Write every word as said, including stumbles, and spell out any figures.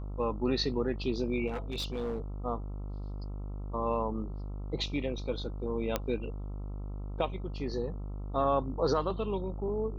अ, बुरे से बुरे चीज़ें भी यहाँ इसमें आप अम, एक्सपीरियंस कर सकते हो या फिर काफ़ी कुछ चीज़ें हैं। अ, ज़्यादातर लोगों को